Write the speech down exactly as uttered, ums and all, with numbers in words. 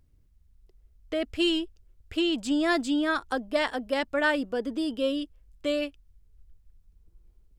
ते फ्ही फ्ही जि'यां जि'यां अग्गै अग्गै पढ़ाई बधदी गेई ते